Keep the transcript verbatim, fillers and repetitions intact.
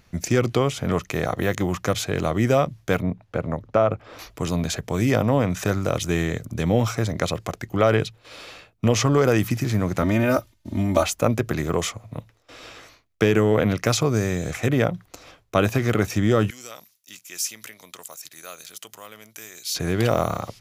inciertos, en los que había que buscarse la vida, per, pernoctar pues donde se podía, ¿no? En celdas de, de monjes, en casas particulares. No solo era difícil, sino que también era bastante peligroso, ¿no? Pero en el caso de Egeria, parece que recibió ayuda y que siempre encontró facilidades. Esto probablemente se debe a